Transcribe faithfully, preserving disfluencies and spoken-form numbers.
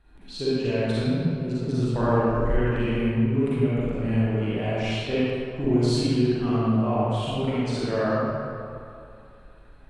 said Jackson, as Missus Barlow prepared to begin looking up at the man with the ash stick who was seated on the box smoking a cigar.